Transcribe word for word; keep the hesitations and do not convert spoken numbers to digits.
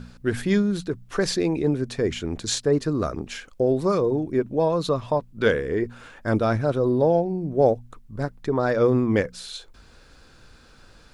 refused a pressing invitation to stay to lunch, although it was a hot day and I had a long walk back to my own mess.